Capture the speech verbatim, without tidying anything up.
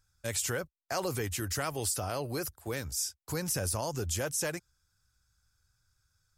Next trip? Elevate your travel style with Quince. Quince has all the jet-setting